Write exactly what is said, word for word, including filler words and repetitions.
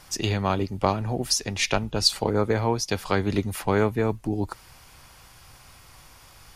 des ehemaligen Bahnhofs entstand das Feuerwehrhaus der Freiwilligen Feuerwehr Burg.